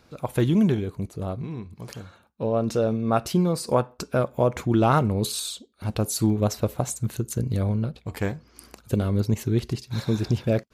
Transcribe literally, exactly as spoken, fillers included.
auch verjüngende Wirkung zu haben. Mm, okay. Und äh, Martinus Ort, äh, Ortulanus hat dazu was verfasst im vierzehnten Jahrhundert. Okay. Der Name ist nicht so wichtig, den muss man sich nicht merken.